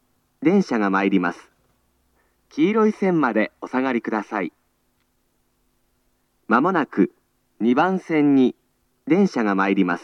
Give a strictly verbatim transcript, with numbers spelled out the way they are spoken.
電車が参ります。黄色い線までお下がりください。まもなくにばん線に電車が参ります。